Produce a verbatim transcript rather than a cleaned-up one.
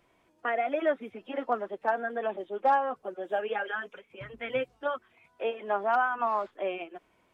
paralelo, si se quiere, cuando se estaban dando los resultados, cuando ya había hablado el presidente electo, eh, nos dábamos, eh, nos